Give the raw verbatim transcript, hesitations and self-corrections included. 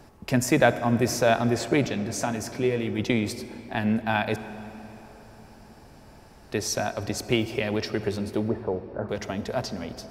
You can see that on this, uh, on this region, the sun is clearly reduced, and uh, it, this, uh, of this peak here, which represents the whistle that we're trying to attenuate.